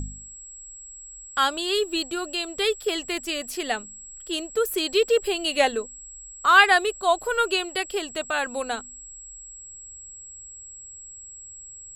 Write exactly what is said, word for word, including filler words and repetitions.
আমি এই ভিডিও গেমটাই খেলতে চেয়েছিলাম কিন্তু সিডিটা ভেঙে গেল। আর আমি কখনো গেমটা খেলতে পারবো না।